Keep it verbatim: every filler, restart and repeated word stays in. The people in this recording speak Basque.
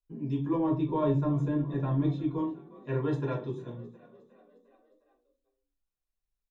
Diplomatikoa izan zen eta Mexikon erbesteratu zen.